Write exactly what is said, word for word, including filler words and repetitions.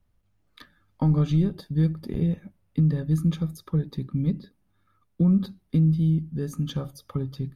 Engagiert wirkt er in der Wissenschaftspolitik mit und in die Wissenschaftspolitik.